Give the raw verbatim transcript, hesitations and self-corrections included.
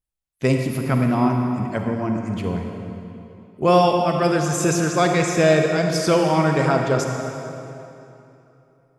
Thank you for coming on, and everyone enjoy. Well, my brothers and sisters, like I said, I'm so honored to have Justin.